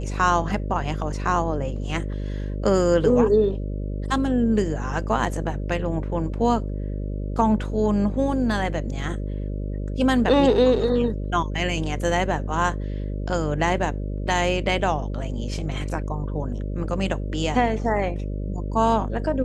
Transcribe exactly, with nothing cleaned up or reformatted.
เช่าให้ปล่อยให้เขาเช่าอะไรอย่างเงี้ยเออหรือว่าถ้ามันเหลือก็อาจจะแบบไปลงทุนพวกกองทุนหุ้นอะไรแบบเนี้ยที่มันแบบมีน้อยอะไรเงี้ยจะได้แบบว่าเออได้แบบได้ได้ดอกอะไรอย่างงี้ใช่ไหมจากกองทุนมันก็มีดอกเบี้ยใช่ใช่แล้วก็แล้วก็